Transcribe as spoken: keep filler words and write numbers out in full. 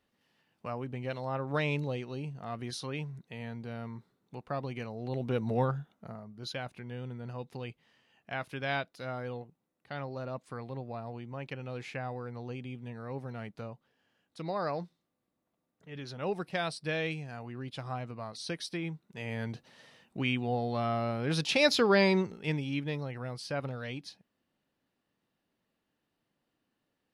Well, we've been getting a lot of rain lately, obviously, and um, we'll probably get a little bit more uh, this afternoon, and then hopefully after that uh, it'll kind of let up for a little while. We might get another shower in the late evening or overnight, though. Tomorrow, it is an overcast day. Uh, we reach a high of about sixty, and we will, uh, there's a chance of rain in the evening, like around seven or eight.